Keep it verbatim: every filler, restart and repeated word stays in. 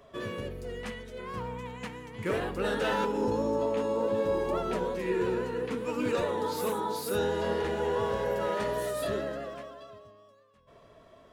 Cœur plein d'amour, mon Dieu, brûlant sans cesse.